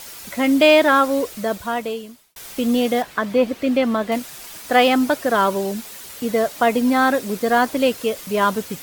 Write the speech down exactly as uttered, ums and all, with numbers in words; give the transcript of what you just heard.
ഖണ്ഡേറാവു ദഭാഡെയും പിന്നീട് അദ്ദേഹത്തിൻ്റെ മകൻ ത്രയംബക് റാവുവും ഇത് പടിഞ്ഞാറ് ഗുജറാത്തിലേക്ക് വ്യാപിപ്പിച്ചു.